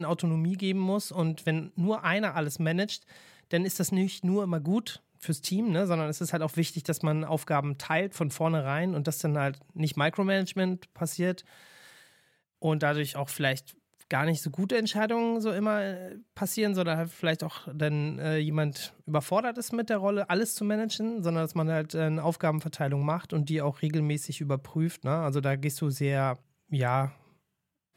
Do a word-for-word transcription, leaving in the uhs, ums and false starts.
Autonomie geben muss. Und wenn nur einer alles managt, dann ist das nicht nur immer gut fürs Team, ne, sondern es ist halt auch wichtig, dass man Aufgaben teilt von vornherein und dass dann halt nicht Micromanagement passiert und dadurch auch vielleicht gar nicht so gute Entscheidungen so immer passieren, sondern halt vielleicht auch dann äh, jemand überfordert ist mit der Rolle, alles zu managen, sondern dass man halt äh, eine Aufgabenverteilung macht und die auch regelmäßig überprüft, ne? Also da gehst du sehr, ja,